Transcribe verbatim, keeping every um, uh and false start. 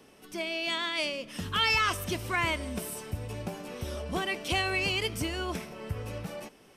I, I ask your friends what are Carrie to do?